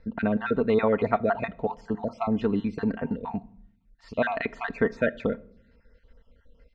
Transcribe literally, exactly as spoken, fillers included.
and I know that they already have that headquarters in Los Angeles and, and um, uh, et cetera, et cetera.